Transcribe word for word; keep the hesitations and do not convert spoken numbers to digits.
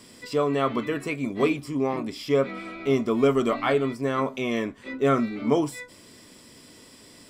shell now, but they're taking way too long to ship and deliver their items now, and, and most